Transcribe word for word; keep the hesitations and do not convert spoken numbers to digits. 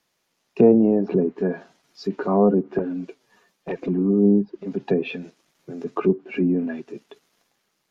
Ten years later, Segal returned at Lurie's invitation when the group reunited.